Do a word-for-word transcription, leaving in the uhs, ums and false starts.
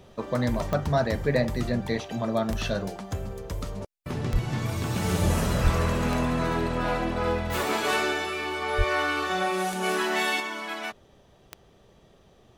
લોકોને મફતમાં rapid antigen test મળવાનું શરૂ.